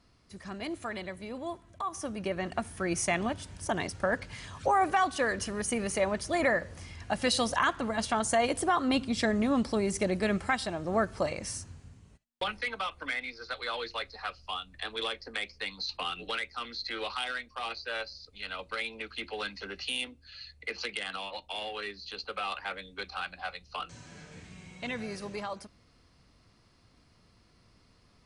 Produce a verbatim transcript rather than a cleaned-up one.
To come in for an interview will also be given a free sandwich, it's a nice perk, or a voucher to receive a sandwich later. Officials at the restaurant say it's about making sure new employees get a good impression of the workplace. One thing about Primanti's is that we always like to have fun, and we like to make things fun. When it comes to a hiring process, you know, bringing new people into the team, it's, again, all, always just about having a good time and having fun. Interviews will be held tomorrow.